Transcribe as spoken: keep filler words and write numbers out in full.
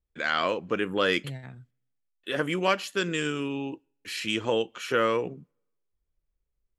it out, but if like, yeah. Have you watched the new She-Hulk show?